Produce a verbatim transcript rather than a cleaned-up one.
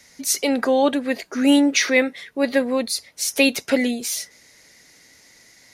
It's in gold with green trim with the words State Police.